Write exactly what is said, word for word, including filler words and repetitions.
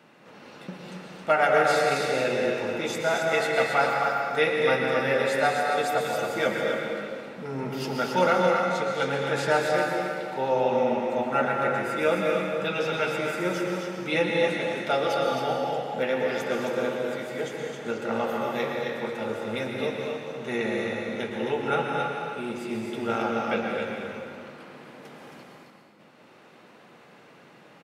para ver si el deportista es capaz de mantener esta, esta posición. Su mejora simplemente se hace con, con una repetición de los ejercicios bien ejecutados, como veremos este bloque de ejercicios del trabajo de fortalecimiento de, de columna y cintura pélvica.